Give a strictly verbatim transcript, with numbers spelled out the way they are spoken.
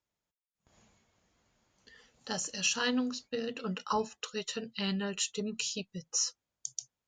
Das Erscheinungsbild und Auftreten ähnelt dem Kiebitz.